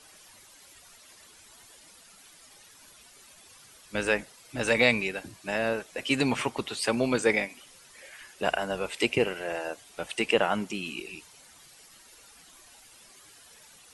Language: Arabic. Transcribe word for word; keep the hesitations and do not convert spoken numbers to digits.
مزاج مزاجنجي ده ده اكيد المفروض كنتوا تسموه مزاجنجي. لا انا بفتكر، بفتكر عندي